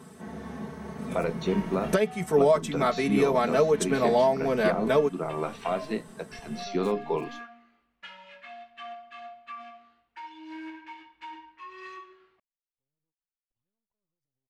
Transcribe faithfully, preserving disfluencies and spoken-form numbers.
Per exemple, Thank you for watching my video. I know it's been a long one. I know it... durant la fase d'extensió del colze.